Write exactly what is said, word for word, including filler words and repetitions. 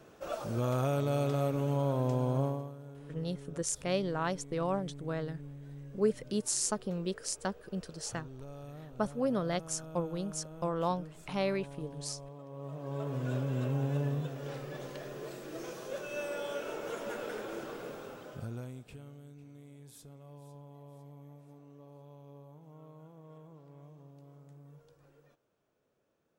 Beneath the scale lies the orange dweller, with its sucking beak stuck into the sap, but with no legs or wings or long, hairy phylus.